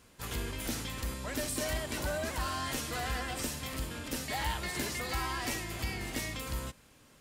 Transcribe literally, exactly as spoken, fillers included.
When they said you were high class, that was just a lie.